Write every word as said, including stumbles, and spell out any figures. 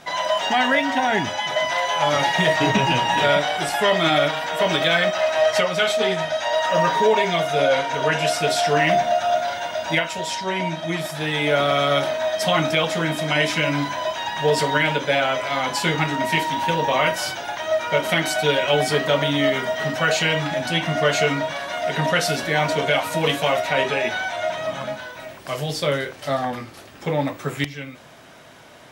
My ringtone. Uh, uh, it's from uh, from the game. So it was actually a recording of the, the register stream. The actual stream with the uh, time delta information was around about uh, two hundred fifty kilobytes. But thanks to L Z W compression and decompression, it compresses down to about forty-five K B. Um, I've also um, put on a provision